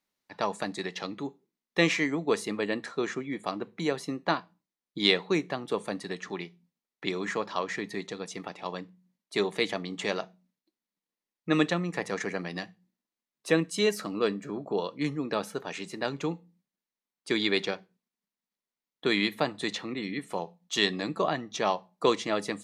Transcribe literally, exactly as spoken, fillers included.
到犯罪的程度，但是如果行为人特殊预防的必要性大，也会当作犯罪的处理。比如说逃税罪这个刑法条文就非常明确了。那么张明凯教授认为呢，将阶层论如果运用到司法实践当中，就意味着对于犯罪成立与否只能够按照构成要件